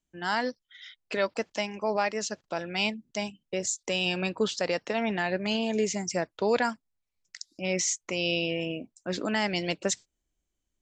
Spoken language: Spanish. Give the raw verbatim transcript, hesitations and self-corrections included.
profesional. Creo que tengo varias actualmente. Este, me gustaría terminar mi licenciatura. Este, es una de mis metas